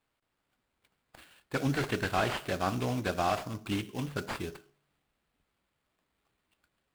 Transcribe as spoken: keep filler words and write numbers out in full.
Der unterste Bereich der Wandung der Vasen blieb unverziert.